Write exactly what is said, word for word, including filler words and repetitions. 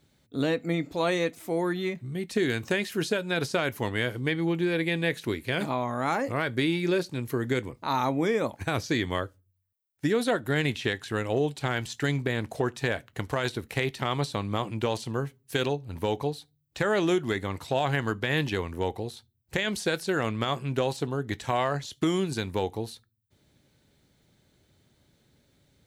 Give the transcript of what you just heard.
Let me play it for you. Me too, and thanks for setting that aside for me. Maybe we'll do that again next week, huh? All right. All right, be listening for a good one. I will. I'll see you, Mark. The Ozark Granny Chicks are an old-time string band quartet comprised of Kay Thomas on mountain dulcimer, fiddle, and vocals, Tara Ludwig on clawhammer banjo and vocals, Pam Setzer on mountain dulcimer, guitar, spoons, and vocals,